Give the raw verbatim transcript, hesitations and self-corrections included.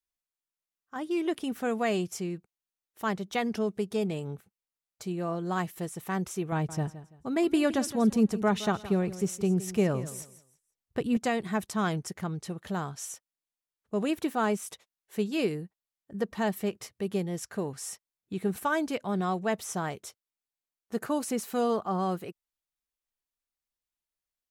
Are you looking for a way to find a gentle beginning to your life as a fantasy writer? Or maybe you're just wanting to brush up your existing skills, but you don't have time to come to a class. Well, we've devised for you the perfect beginner's course. You can find it on our website. The course is full of